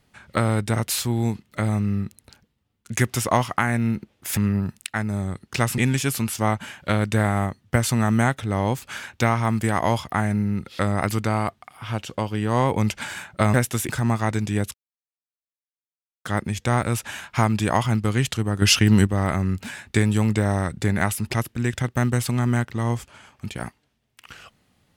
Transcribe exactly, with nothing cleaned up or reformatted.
Äh, dazu ähm, gibt es auch ein, eine Klassenähnliches, und zwar äh, der Bessunger Merklauf. Da haben wir auch ein, äh, also da hat Orion und äh, Festes Kameradin, die jetzt gerade nicht da ist, haben die auch einen Bericht drüber geschrieben, über ähm, den Jungen, der den ersten Platz belegt hat beim Bessunger Merklauf. Und ja.